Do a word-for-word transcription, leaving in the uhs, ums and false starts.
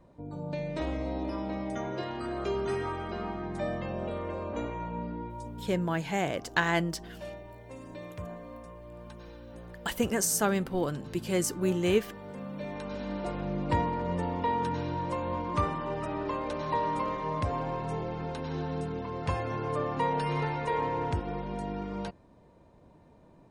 In my head, and I think that's so important because we live